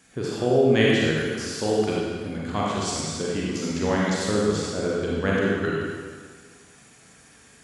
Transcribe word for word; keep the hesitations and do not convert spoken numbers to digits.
His whole nature exulted in the consciousness that he was enjoying a service that had been rendered good.